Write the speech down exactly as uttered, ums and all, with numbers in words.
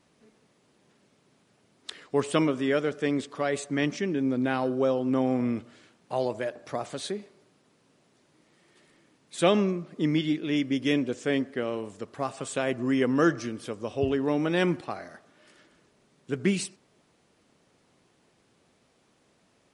Or some of the other things Christ mentioned in the now well-known Olivet prophecy. Some immediately begin to think of the prophesied reemergence of the Holy Roman Empire, the beast